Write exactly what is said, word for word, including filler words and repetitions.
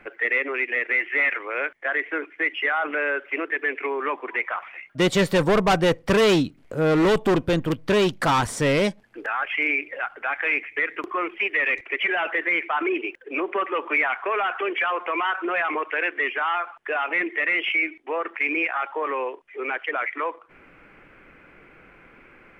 terenurile rezervă, care sunt special ținute pentru locuri de case. Deci este vorba de trei uh, loturi pentru trei case. Da, și dacă expertul consideră că celelalte trei familii nu pot locui acolo, atunci automat noi am hotărât deja că avem teren și vor primi acolo, în același loc,